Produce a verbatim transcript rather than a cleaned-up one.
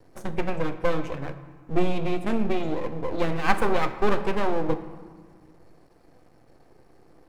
كده زي الكوره مش ارهاب، بيفهم بي يعني عفوي على الكوره كده و